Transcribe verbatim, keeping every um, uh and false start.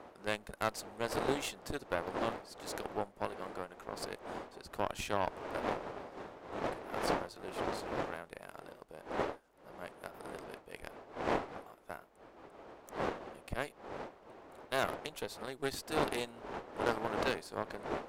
then can add some resolution to the bevel. It's just got one polygon going across it, so it's quite a sharp bevel. Add some resolution to sort of round it out a little bit and make that a little bit bigger, like that. Okay. Now, interestingly, we're still in whatever I want to do, so I can